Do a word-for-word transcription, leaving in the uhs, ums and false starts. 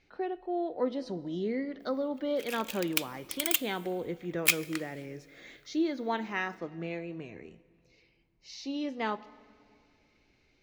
critical or just weird a little bit, and I'll tell you why. Tina Campbell, if you don't know who that is, she is one half of Mary Mary. She is now